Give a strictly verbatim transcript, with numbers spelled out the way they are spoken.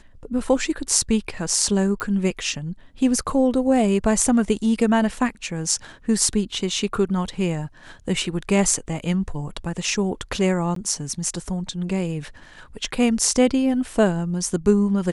but before she could speak her slow conviction, he was called away by some of the eager manufacturers whose speeches she could not hear, though she would guess at their import by the short, clear answers Mister Thornton gave, which came steady and firm as the boom of a